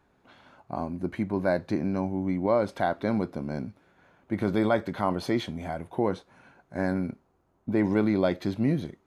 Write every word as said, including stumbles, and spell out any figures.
Um, the people that didn't know who he was tapped in with him, and because they liked the conversation we had, of course, and they really liked his music.